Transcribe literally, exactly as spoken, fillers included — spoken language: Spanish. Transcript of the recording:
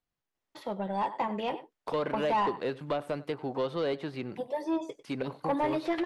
Eso, ¿verdad? También. O Correcto, sea, es bastante jugoso. De hecho, si, entonces, si no es ¿cómo le jugoso, echas